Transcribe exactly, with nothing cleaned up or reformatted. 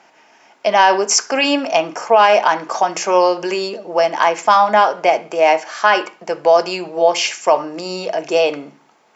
And I would scream and cry uncontrollably when I found out that they have hid the body wash from me again.